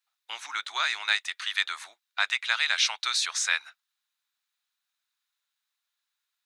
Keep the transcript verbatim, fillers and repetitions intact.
On vous le doit et on a été privé de vous, a déclaré la chanteuse sur scène.